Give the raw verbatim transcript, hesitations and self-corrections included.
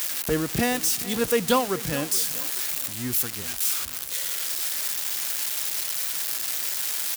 They repent. Even if they don't repent, you forgive.